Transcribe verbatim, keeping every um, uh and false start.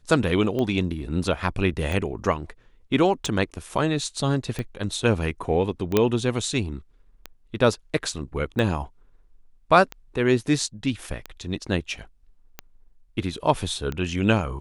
Someday, when all the Indians are happily dead or drunk, it ought to make the finest scientific and survey corps that the world has ever seen. It does excellent work now, but there is this defect in its nature. It is officered, as you know,